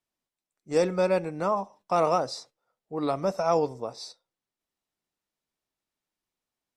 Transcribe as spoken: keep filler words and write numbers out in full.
Yal mi ara nennaɣ qqareɣ-as: Wellah ma tɛawdeḍ-as.